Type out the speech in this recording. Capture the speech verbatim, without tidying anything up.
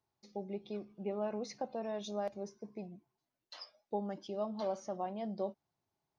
Республики Беларусь, которая желает выступить по мотивам голосования до